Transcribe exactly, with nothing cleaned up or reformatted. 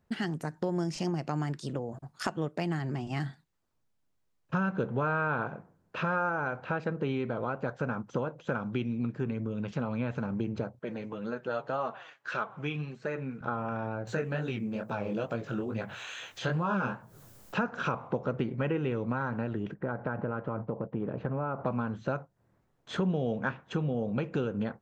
ห่างจากตัวเมืองเชียงใหม่ประมาณกี่โลขับรถไปนานไหมอะถ้าเกิดว่าถ้าถ้าฉันตีแบบว่าจากสนามสมมติว่าสนามบินมันคือในเมืองนะฉันเอาง่ายๆสนามบินจากเป็นในเมืองแล้วแล้วก็ขับวิ่งเส้นอ่าเส้นแม่ริมเนี่ยไปแล้วไปทะลุเนี่ยฉันว่าถ้าขับปกติไม่ได้เร็วมากนะหรือการจราจรปกติแหละฉันว่าประมาณสักชั่วโมงอะชั่วโมงไม่เกินเนี่ย